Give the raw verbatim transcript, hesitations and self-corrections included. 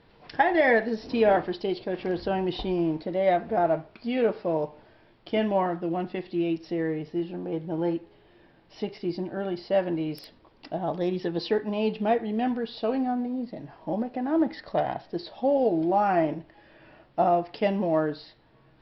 Hi there, this is T R for Stagecoach Road Sewing Machine. Today I've got a beautiful Kenmore of the one fifty-eight series. These were made in the late sixties and early seventies. Uh, ladies of a certain age might remember sewing on these in home economics class. This whole line of Kenmores